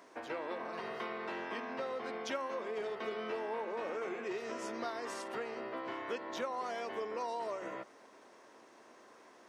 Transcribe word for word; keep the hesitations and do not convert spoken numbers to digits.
Joy, you know the joy of the Lord is my strength, the joy of the Lord